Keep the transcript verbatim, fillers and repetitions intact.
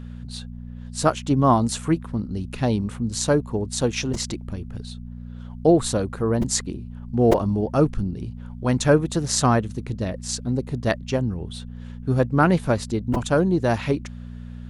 Such demands frequently came from the so-called socialistic papers. Also, Kerensky, more and more openly, went over to the side of the cadets and the cadet generals, who had manifested not only their hatred